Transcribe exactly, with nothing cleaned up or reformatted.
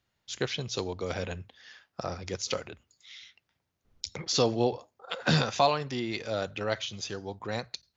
description. So we'll go ahead and uh, get started. So we'll, following the uh, directions here, we'll grant